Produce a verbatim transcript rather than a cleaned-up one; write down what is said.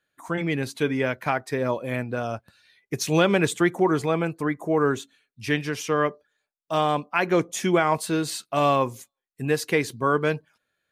creaminess to the uh, cocktail. And uh, it's lemon. It's three quarters lemon, three quarters ginger syrup. Um, I go two ounces of, in this case, bourbon.